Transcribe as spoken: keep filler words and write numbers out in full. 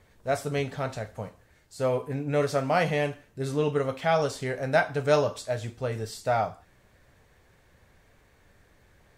That's the main contact point. So in, notice on my hand, there's a little bit of a callus here, and that develops as you play this style.